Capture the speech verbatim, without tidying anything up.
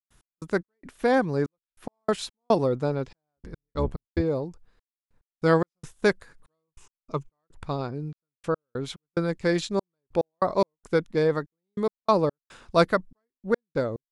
that the great family looked far smaller than it had in the open field. There was a thick growth of dark pines and firs, with an occasional maple or oak that gave a gleam of color like a bright window